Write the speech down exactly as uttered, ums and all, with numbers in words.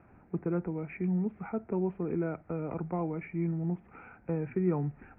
وثلاثة وعشرين ونص حتى وصل إلى أربعة وعشرين ونص في اليوم.